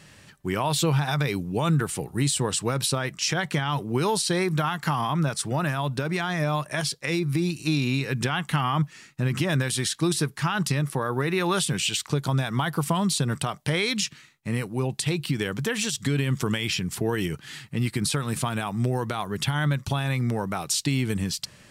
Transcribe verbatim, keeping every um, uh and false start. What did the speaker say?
We also have a wonderful resource website. Check out will save dot com. That's one L, W I L S A V E dot com. And again, there's exclusive content for our radio listeners. Just click on that microphone, center top page, and it will take you there. But there's just good information for you. And you can certainly find out more about retirement planning, more about Steve and his team.